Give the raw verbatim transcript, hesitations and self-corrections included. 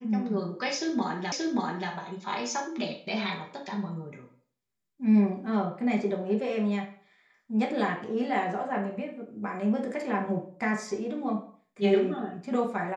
Trong người Ừm. một cái sứ mệnh là sứ mệnh là bạn phải sống đẹp để hài lòng tất cả mọi người được. Ừm, ờ, cái này chị đồng ý với em nha. Nhất là cái ý là rõ ràng mình biết b bạn ấy với tư cách là một ca sĩ, đúng không? Dạ, đúng Thì rồi. chứ đâu phải là